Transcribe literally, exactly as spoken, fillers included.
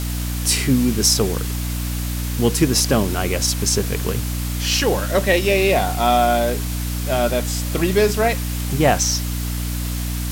to the sword. Well, to the stone, I guess, specifically. Sure. Okay, yeah, yeah, yeah. Uh, uh, that's three biz, right? Yes.